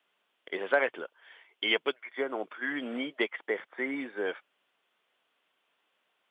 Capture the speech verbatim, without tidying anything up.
Et ça s'arrête là. Et il n'y a pas de budget non plus, ni d'expertise